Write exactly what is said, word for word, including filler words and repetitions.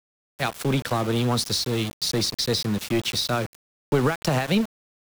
our footy club and he wants to see see success in the future. So we're rapt to have him.